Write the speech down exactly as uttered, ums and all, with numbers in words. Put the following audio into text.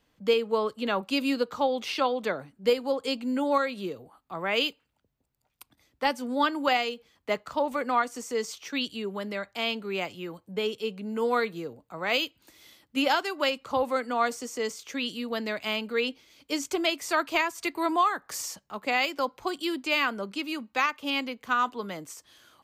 They will, you know, give you the cold shoulder. They will ignore you, all right? That's one way that covert narcissists treat you when they're angry at you. They ignore you, all right? The other way covert narcissists treat you when they're angry is to make sarcastic remarks, okay? They'll put you down. They'll give you backhanded compliments,